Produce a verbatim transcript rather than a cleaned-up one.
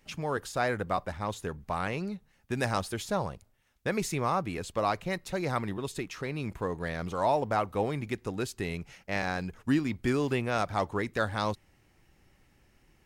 much more excited about the house they're buying than the house they're selling. That may seem obvious, but I can't tell you how many real estate training programs are all about going to get the listing and really building up how great their house